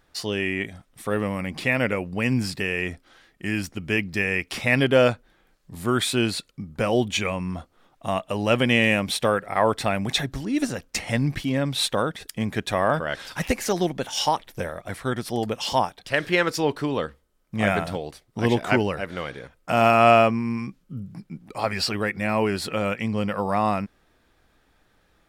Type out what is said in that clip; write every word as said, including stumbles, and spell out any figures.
For everyone in Canada, Wednesday is the big day. Canada versus Belgium, uh, eleven a.m. start our time, which I believe is a ten p.m. start in Qatar. Correct. I think it's a little bit hot there. I've heard it's a little bit hot. ten p.m. it's a little cooler. Yeah, I've been told. A little Actually, cooler. I have no idea. Um, obviously, right now is uh, England-Iran.